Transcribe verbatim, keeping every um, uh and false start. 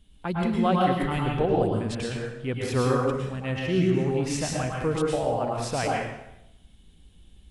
"I do like your kind of bowling, mister," he observed when, as usual, he sent my first ball out of sight.